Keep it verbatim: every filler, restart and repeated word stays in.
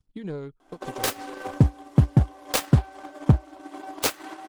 You know, not the